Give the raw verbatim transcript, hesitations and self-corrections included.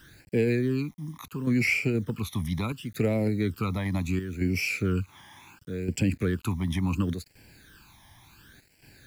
którą już po prostu widać i która, która daje nadzieję, że już część projektów będzie można udostępnić.